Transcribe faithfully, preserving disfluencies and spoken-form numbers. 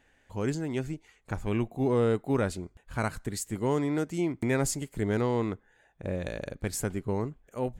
χωρίς να νιώθει καθόλου κου, ε, κούραση. Χαρακτηριστικό είναι ότι είναι ένα συγκεκριμένο ε, περιστατικό όπου